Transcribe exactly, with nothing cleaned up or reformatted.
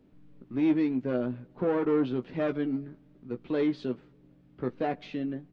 leaving the corridors of heaven, the place of perfection,